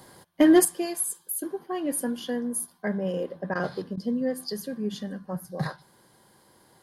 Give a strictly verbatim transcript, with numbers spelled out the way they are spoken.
In this case, simplifying assumptions are made about the continuous distribution of possible outcomes.